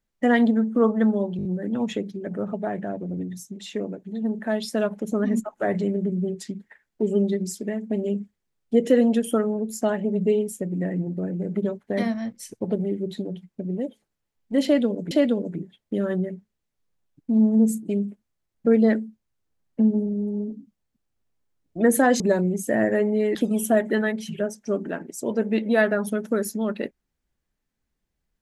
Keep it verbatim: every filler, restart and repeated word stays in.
Herhangi bir problem olduğunda hani o şekilde böyle haberdar olabilirsin. Bir şey olabilir. Hani karşı tarafta sana hesap vereceğini bildiğin için uzunca bir süre hani yeterince sorumluluk sahibi değilse bile hani böyle bir noktaya Evet. o da bir rutin oturtabilir. Bir de şey de olabilir. Şey de olabilir. Yani hmm, nasıl diyeyim? Böyle hmm, mesaj problemliyse eğer hani kediyi sahiplenen kişi biraz problemliyse o da bir, bir yerden sonra parasını ortaya